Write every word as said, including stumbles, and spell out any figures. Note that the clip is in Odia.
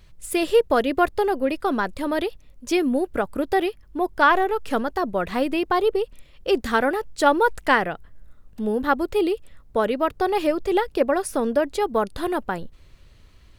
ସେହି ପରିବର୍ତ୍ତନଗୁଡ଼ିକ ମାଧ୍ୟମରେ ଯେ ମୁଁ ପ୍ରକୃତରେ ମୋ କାରର କ୍ଷମତା ବଢ଼ାଇ ଦେଇପାରିବି, ଏ ଧାରଣା ଚମତ୍କାର। ମୁଁ ଭାବୁଥିଲି ପରିବର୍ତ୍ତନ ହେଉଥିଲା କେବଳ ସୌନ୍ଦର୍ଯ୍ୟ ବର୍ଦ୍ଧନ ପାଇଁ।